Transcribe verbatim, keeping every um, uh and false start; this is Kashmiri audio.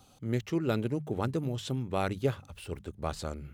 مےٚ چھ لندنُک ونٛدٕ موسم واریاہ افسردٕ باسان۔